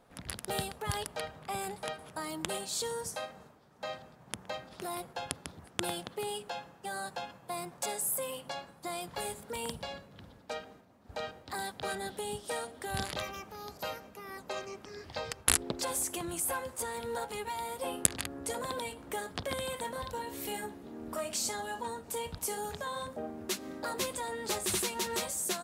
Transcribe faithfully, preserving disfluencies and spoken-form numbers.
me right and buy me shoes. Let me be your fantasy. Play with me. I wanna be your girl. Just give me some time, I'll be ready. Do my makeup, bathe in my perfume. Quick shower won't take too long. I'll be done, just sing this song.